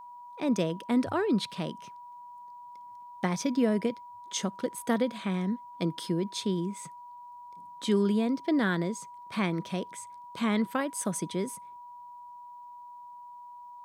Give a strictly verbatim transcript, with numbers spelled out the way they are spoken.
and egg and orange cake. Battered yogurt, chocolate-studded ham and cured cheese. Julienned bananas, pancakes, pan-fried sausages,